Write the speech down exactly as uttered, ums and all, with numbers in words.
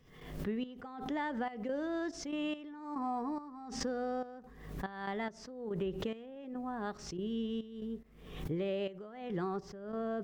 Puis quand la vague s'élance à l'assaut des quais noircis, les goélands se